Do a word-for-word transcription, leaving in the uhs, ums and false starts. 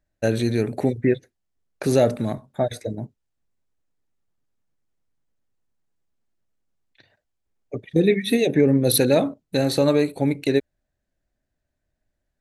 tercih ediyorum. Kumpir, kızartma, haşlama. Bak şöyle bir şey yapıyorum mesela. Yani sana belki komik gelebilir.